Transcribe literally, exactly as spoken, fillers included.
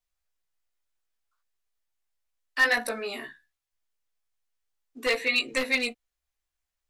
Anatomía. Defini- definitivamente